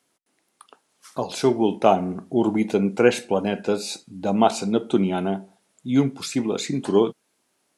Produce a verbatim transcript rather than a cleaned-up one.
Al seu voltant orbiten tres planetes de massa neptuniana i un possible cinturó d'asteroides.